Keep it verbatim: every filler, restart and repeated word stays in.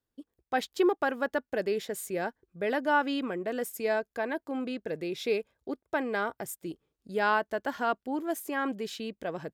पश्चिमपर्वतप्रदेशस्य बेळगावी मण्डलस्य कनकुम्बी प्रदेशे उत्पन्ना अस्ति, या ततः पूर्वस्यां दिशि प्रवहति।